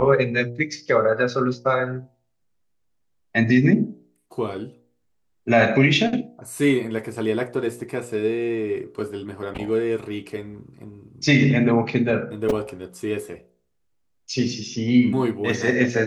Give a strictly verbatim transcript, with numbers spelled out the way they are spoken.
en Netflix que ahora ya solo está en, en Disney? ¿Cuál? La de Punisher. Sí, en la que salía el actor este que hace de, pues, del mejor amigo de Rick en, en, Sí, en The Walking Dead. en The Walking Dead. Sí, ese. Sí, sí, sí. Muy buena. Ese, ese